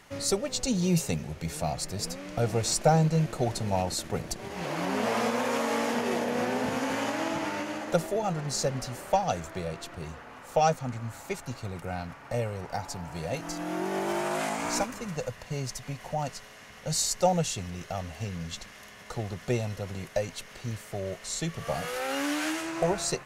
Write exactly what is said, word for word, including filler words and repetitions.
So which do you think would be fastest over a standing quarter mile sprint? The four hundred seventy-five B H P, five hundred fifty kilogram Ariel Atom V eight, something that appears to be quite astonishingly unhinged, called a B M W H P four Superbike, or a Citroën